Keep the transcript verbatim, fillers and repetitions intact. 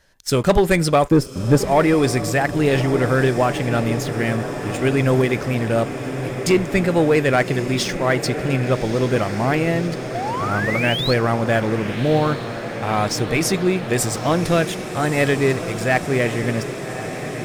So a couple of things about this. This audio is exactly as you would have heard it watching it on the Instagram. There's really no way to clean it up. I did think of a way that I could at least try to clean it up a little bit on my end, um, but I'm going to have to play around with that a little bit more. Uh, so basically, this is untouched, unedited, exactly as you're going to